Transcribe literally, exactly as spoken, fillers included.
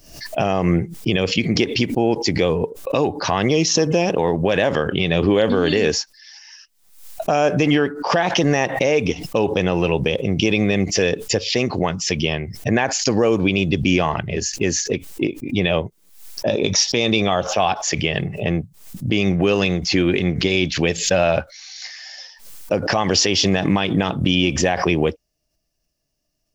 Um, you know, if you can get people to go, oh, Kanye said that, or whatever, you know, whoever mm-hmm. it is, uh, then you're cracking that egg open a little bit and getting them to to think once again. And that's the road we need to be on, is, is you know, expanding our thoughts again and being willing to engage with uh, a conversation that might not be exactly what